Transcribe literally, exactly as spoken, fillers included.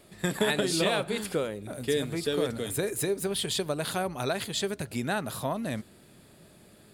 אנשי הביטקוין. כן, אנשי הביטקוין. זה מה שיושב עליך היום, עלייך יושבת הגינה, נכון?